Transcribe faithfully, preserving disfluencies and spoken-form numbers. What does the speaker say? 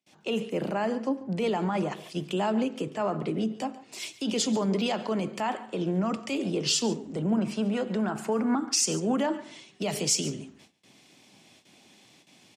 el cerrado de la malla ciclable que estaba prevista y que supondría conectar el norte y el sur del municipio de una forma segura y accesible.